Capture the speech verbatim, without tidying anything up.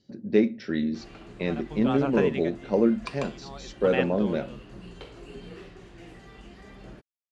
date trees, and innumerable colored tents spread among them.